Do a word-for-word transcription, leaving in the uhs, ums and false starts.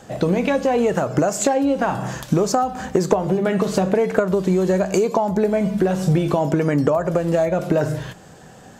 तुम्हें क्या चाहिए था, प्लस चाहिए था। लो साहब इस कॉम्प्लीमेंट को सेपरेट कर दो तो ये हो जाएगा A complement plus B complement dot बन जाएगा प्लस